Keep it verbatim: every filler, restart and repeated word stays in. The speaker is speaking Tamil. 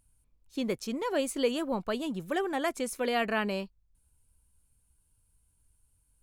இந்த சின்ன வயசுலயே உன் பையன் இவ்வளவு நல்லா செஸ் விளையாடுறானே!